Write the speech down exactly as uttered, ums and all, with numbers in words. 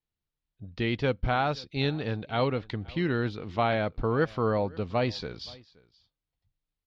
Data pass in and out of computers via peripheral devices.